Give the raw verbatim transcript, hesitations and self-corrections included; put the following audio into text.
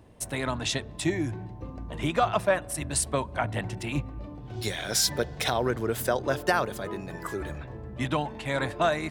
staying on the ship too, and he got a fancy bespoke identity. Yes, but Kalrid would have felt left out if I didn't include him. You don't care if I